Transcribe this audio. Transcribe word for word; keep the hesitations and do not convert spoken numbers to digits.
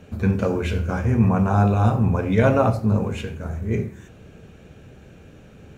अत्यंत आवश्यक आहे. मनाला मर्यादा असणं आवश्यक आहे.